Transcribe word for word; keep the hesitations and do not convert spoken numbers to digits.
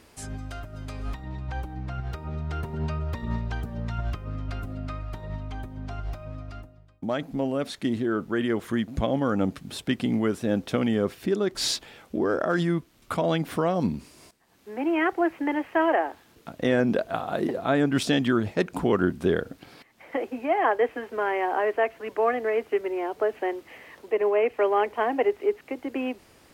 Mike Malevsky here at Radio Free Palmer, and I'm speaking with Antonia Felix. Where are you calling from? Minneapolis, Minnesota. And I, I understand you're headquartered there. Yeah, this is my, uh, I was actually born and raised in Minneapolis and been away for a long time, but it's it's good to be